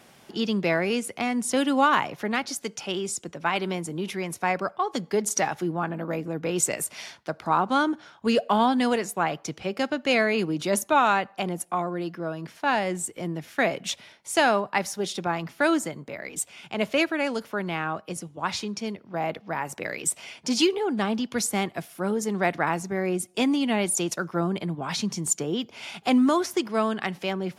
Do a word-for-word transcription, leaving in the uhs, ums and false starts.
eating berries, and so do I, for not just the taste, but the vitamins and nutrients, fiber, all the good stuff we want on a regular basis. The problem? We all know what it's like to pick up a berry we just bought and it's already growing fuzz in the fridge. So I've switched to buying frozen berries. And a favorite I look for now is Washington red raspberries. Did you know ninety percent of frozen red raspberries in the United States are grown in Washington state and mostly grown on family